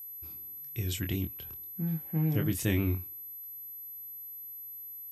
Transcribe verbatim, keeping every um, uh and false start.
is redeemed. Mm-hmm. Everything